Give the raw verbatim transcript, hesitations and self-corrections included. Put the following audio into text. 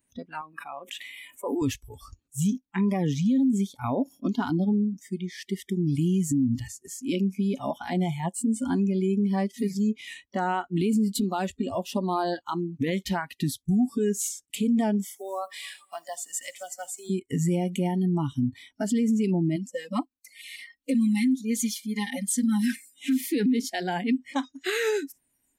der blauen Couch vor Urspruch. Sie engagieren sich auch unter anderem für die Stiftung Lesen. Das ist irgendwie auch eine Herzensangelegenheit für Sie. Da lesen Sie zum Beispiel auch schon mal am Welttag des Buches Kindern vor. Und das ist etwas, was Sie sehr gerne machen. Was lesen Sie im Moment selber? Im Moment lese ich wieder Ein Zimmer für mich allein